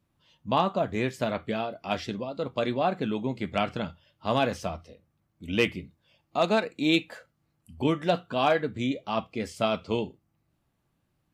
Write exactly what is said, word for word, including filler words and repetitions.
मां का ढेर सारा प्यार, आशीर्वाद और परिवार के लोगों की प्रार्थना हमारे साथ है। लेकिन अगर एक गुड लक कार्ड भी आपके साथ हो